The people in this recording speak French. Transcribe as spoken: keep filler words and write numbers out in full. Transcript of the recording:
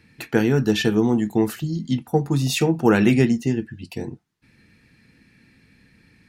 À chaque période d'achèvement du conflit, il prend position pour la légalité républicaine.